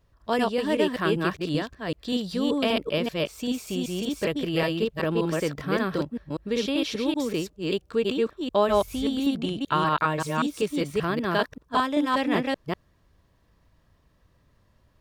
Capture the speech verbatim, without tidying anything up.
और यह रेखांकित किया कि यू एन एफ सी सी सी प्रक्रिया के प्रमुख सिद्धांतों, विशेष रूप से इक्विटी और C B D R R C के सिद्धांत का पालन करना।